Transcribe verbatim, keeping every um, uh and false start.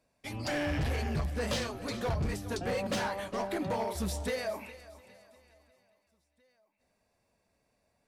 King of the hill, we got Mister Big Mac, rocking balls of steel.